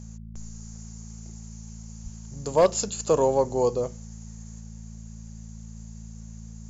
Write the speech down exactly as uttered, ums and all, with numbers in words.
двадцать второго года